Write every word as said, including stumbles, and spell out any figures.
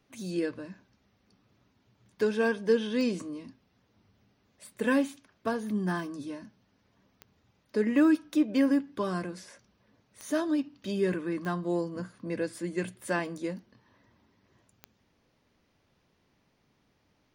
Евы, то жажда жизни, страсть познания, то легкий белый парус, самый первый на волнах миросозерцанья.